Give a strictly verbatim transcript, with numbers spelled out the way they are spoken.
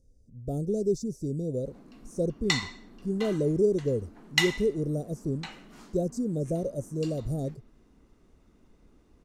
बांगलादेशी सीमेवर सरपिंग किंवा लवरेरगड येथे उरला असून त्याची मजार असलेला भाग